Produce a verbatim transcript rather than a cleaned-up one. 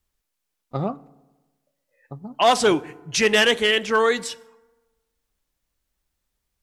Uh-huh. Uh-huh. Also, genetic androids